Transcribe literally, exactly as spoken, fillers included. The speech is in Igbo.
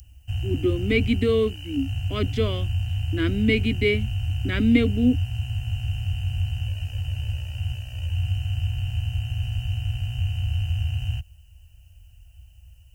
udo megide obi ọjọọ na mmegide na mmegbu